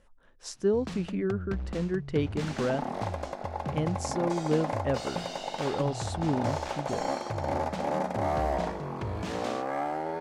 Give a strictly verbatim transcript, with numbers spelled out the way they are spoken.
still to hear her tender taken breath, and so live ever, or else swoon to death.